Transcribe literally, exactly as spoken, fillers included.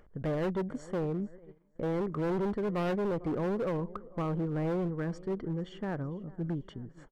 The bear did the same, and grinned into the bargain at the old oak while he lay and rested in the shadow of the beeches.